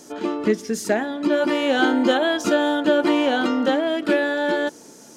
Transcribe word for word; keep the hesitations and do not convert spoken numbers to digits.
It's the sound of the under, sound of the underground.